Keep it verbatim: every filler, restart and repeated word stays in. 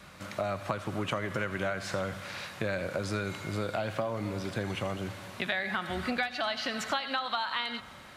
Uh, play football, we try and get better every day. So, yeah, as a, as a A F L and as a team, we're trying to. You're very humble. Congratulations, Clayton Oliver and